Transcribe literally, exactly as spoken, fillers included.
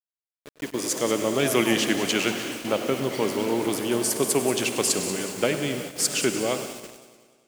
pozyskane na najzdolniejszej młodzieży na pewno pozwolą rozwijać to, co młodzież pasjonuje. Dajmy im skrzydła,